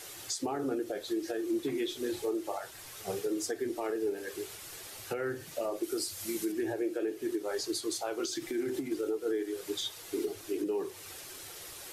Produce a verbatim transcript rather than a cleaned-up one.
smart manufacturing side, integration is one part. Uh, then the second part is analytics. Third, uh, because we will be having connected devices, so cyber security is another area which you know we ignored.